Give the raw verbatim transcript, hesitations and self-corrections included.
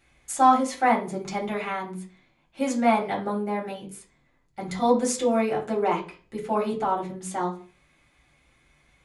saw his friends in tender hands, his men among their mates, and told the story of the wreck before he thought of himself.